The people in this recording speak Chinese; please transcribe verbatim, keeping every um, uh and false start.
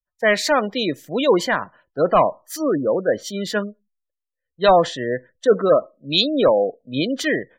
在上帝福佑下得到自由的新生，要使这个民有、民治、